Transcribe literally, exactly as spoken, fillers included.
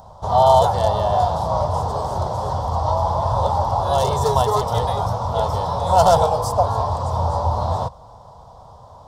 Oh, okay, yeah, yeah. Oh, he's in my team, right? Okay. I'm stuck.